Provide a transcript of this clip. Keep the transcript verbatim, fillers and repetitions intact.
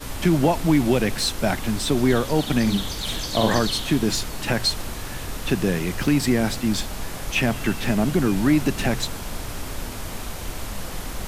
to what we would expect. And so we are opening our hearts to this text today, Ecclesiastes chapter ten. I'm going to read the text